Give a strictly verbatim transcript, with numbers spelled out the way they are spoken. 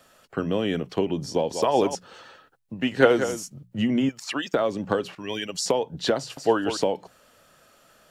per million of total dissolved solids, because you need three thousand parts per million of salt just for your salt.